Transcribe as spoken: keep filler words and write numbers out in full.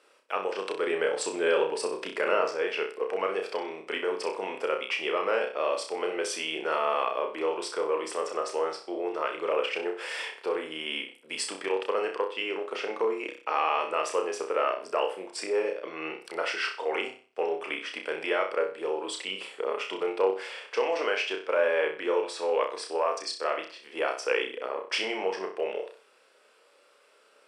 A možno to berieme osobne, lebo sa to týka nás, hej, že pomerne v tom príbehu celkom teda vyčnievame. Spomeňme si na bieloruského veľvyslanca na Slovensku, na Igora Leščeňu, ktorý vystúpil otvorene proti Lukašenkovi a následne sa teda vzdal funkcie. Naše školy ponúkli štipendia pre bieloruských študentov. Čo môžeme ešte pre Bielorusov ako Slováci spraviť viacej? Čím im môžeme pomôcť?